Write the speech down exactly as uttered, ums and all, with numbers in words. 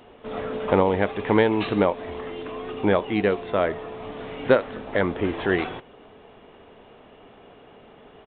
and only have to come in to milk, and they'll eat outside. That's M P three.